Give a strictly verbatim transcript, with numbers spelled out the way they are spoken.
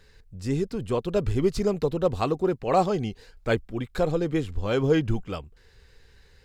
যেহেতু যতটা ভেবেছিলাম ততটা ভালো করে পড়া হয়নি, তাই পরীক্ষার হলে বেশ ভয়ে ভয়েই ঢুকলাম।